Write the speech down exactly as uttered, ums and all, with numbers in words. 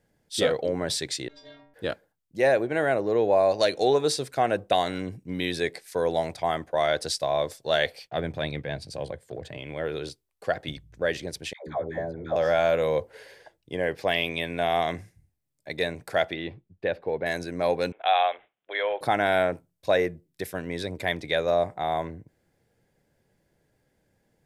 So yeah. almost six years. Yeah. Yeah, we've been around a little while. Like all of us have kind of done music for a long time prior to Starve. Like I've been playing in bands since I was like fourteen, where it was crappy Rage Against the Machine cover bands in Ballarat, or, you know, playing in, um, again, crappy deathcore bands in Melbourne. Um, we all kind of played different music and came together. Um,